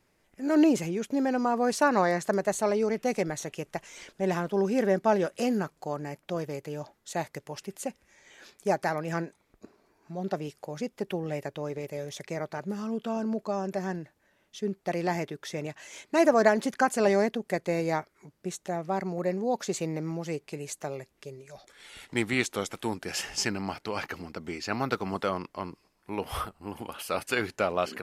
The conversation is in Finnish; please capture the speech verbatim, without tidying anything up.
No niin, se just nimenomaan voi sanoa, ja sitä mä tässä olen juuri tekemässäkin, että meillähän on tullut hirveän paljon ennakkoon näitä toiveita jo sähköpostitse. Ja täällä on ihan monta viikkoa sitten tulleita toiveita, joissa kerrotaan, että me halutaan mukaan tähän synttärilähetykseen. Ja näitä voidaan nyt sitten katsella jo etukäteen ja pistää varmuuden vuoksi sinne musiikkilistallekin jo. Niin viisitoista tuntia sinne mahtuu aika monta biisiä. Montako muuten on, on luvassa? Oletko yhtään laskenut?